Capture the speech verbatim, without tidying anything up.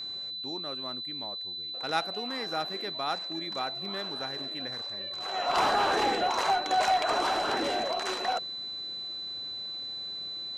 दो नौजवानों की मौत हो गई। हलाकतों में इजाफे के बाद पूरी वादी में मुजाहिरों की लहर फैल गई।